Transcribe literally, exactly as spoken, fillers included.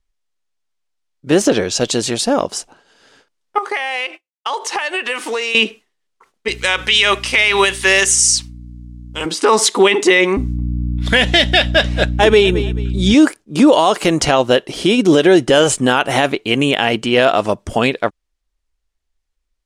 visitors such as yourselves. Okay, I'll tentatively be, uh, be okay with this. I'm still squinting. I mean, you you all can tell that he literally does not have any idea of a point of